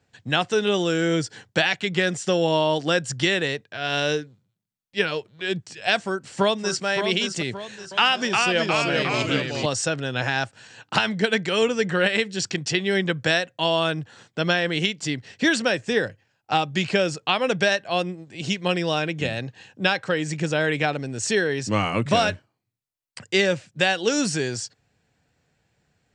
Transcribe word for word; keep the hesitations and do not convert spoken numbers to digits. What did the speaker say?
nothing to lose, back against the wall. Let's get it. Uh, you know, effort from this Miami Heat team. Obviously, I'm on Miami Heat plus seven and a half. I'm gonna go to the grave, just continuing to bet on the Miami Heat team. Here's my theory, uh, because I'm gonna bet on the Heat money line again. Not crazy because I already got them in the series. Wow, okay. But if that loses,